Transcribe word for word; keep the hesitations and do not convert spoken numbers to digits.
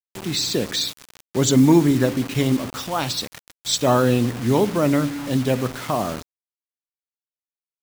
fifty-six was a movie that became a classic, starring Yul Brynner and Deborah Carr.